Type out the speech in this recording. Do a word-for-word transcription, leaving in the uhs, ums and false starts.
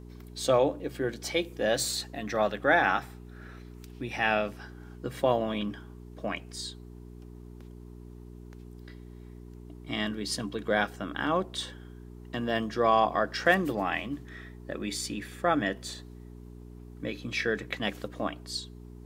So if we were to take this and draw the graph, we have the following points. And we simply graph them out and then draw our trend line that we see from it, making sure to connect the points.